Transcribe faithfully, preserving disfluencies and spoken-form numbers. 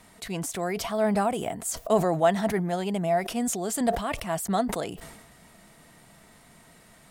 between storyteller and audience. Over one hundred million Americans listen to podcasts monthly.